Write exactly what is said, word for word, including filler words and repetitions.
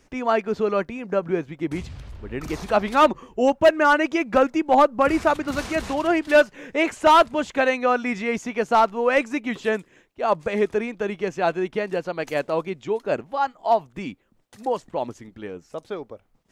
Team IQ soul और team WSB के बीच। कफिंगहम open में आने की एक गलती बहुत बड़ी साबित हो सकती है। दोनों ही प्लेयर्स एक साथ पुश करेंगे और लीजिए इसी के साथ वो एग्जीक्यूशन क्या बेहतरीन तरीके से आते दिखे। जैसा मैं कहता हूं कि joker one of the most promising players, सबसे ऊपर